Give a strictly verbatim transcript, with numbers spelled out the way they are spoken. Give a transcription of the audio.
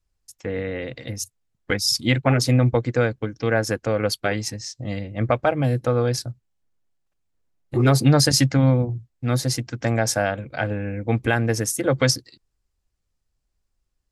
este, es, pues ir conociendo un poquito de culturas de todos los países, eh, empaparme de todo eso. No, no sé si tú, no sé si tú tengas al- algún plan de ese estilo, pues